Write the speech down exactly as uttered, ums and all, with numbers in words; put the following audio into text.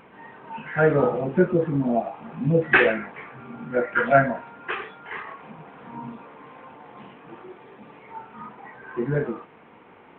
最後、お手とするのはムースでやります。やってもらいます。できるだけ